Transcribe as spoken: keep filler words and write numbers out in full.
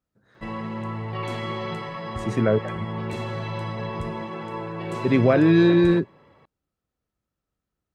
Sí, sí, la vi. Pero igual